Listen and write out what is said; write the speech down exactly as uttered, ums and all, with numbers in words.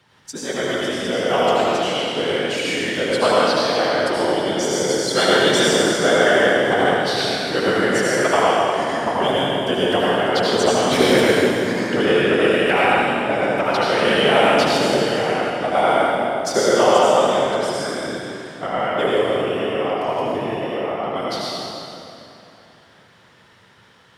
之前可能自己的到对去的传统起来做一个虽然也是在台湾有没有知道旁边对你干嘛球场去有点有点压力，打球有点压力，其实有点压力。那车道上面就是呃练跑也有啦，跑步也有啦，慢慢骑。